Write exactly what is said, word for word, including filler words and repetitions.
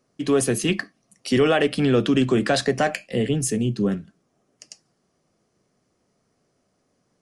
Amaitu ez ezik, kirolarekin loturiko ikasketak egin zenituen.